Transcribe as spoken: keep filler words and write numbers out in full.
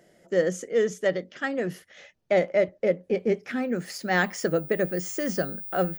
this is that it kind of it it it, it kind of smacks of a bit of a schism of